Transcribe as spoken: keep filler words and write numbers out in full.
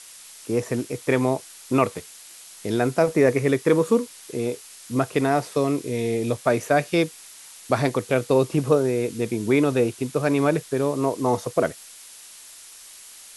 que es el extremo norte. En la Antártida, que es el extremo sur, eh, más que nada son eh, los paisajes, vas a encontrar todo tipo de, de pingüinos, de distintos animales, pero no, no osos polares.